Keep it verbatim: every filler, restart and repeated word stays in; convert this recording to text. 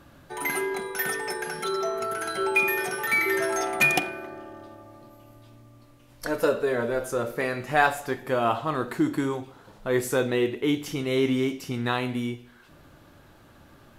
That's it there. That's a fantastic uh, Hunter Cuckoo. Like I said, made eighteen eighty, eighteen ninety.